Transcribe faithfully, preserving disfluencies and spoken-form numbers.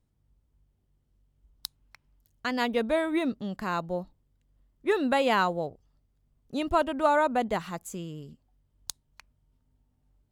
Anadwober wim nkaabɔ. Wim bɛyɛ awɔw. Nyimpa dodow ara bɛda hatee.